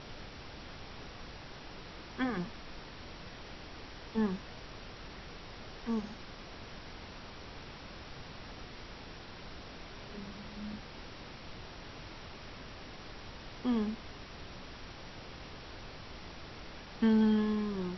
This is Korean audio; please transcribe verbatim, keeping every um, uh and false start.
응, 응, 응. 음, 응, 음.